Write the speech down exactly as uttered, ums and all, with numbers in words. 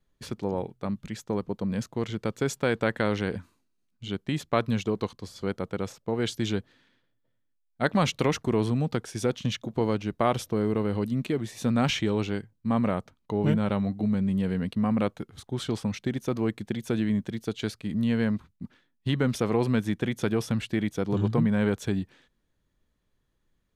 vysvetľoval tam pri stole potom neskôr, že tá cesta je taká, že, že ty spadneš do tohto sveta. Teraz povieš si, že ak máš trošku rozumu, tak si začneš kupovať že pár sto eurové hodinky, aby si sa našiel, že mám rád kovový náramok, gumený, neviem, aký mám rád. Skúsil som štyridsaťdva, tridsaťdeväť, tridsaťšesť, neviem, hýbem sa v rozmedzi tridsaťosem štyridsať, lebo to mi najviac sedí.